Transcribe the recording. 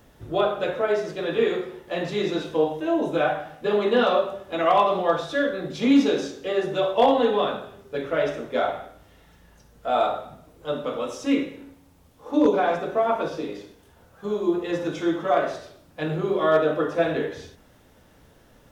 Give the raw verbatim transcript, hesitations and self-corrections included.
what the Christ is going to do, and Jesus fulfills that, then we know and are all the more certain Jesus is the only one, the Christ of God. Uh, but let's see. Who has the prophecies? Who is the true Christ? And who are the pretenders?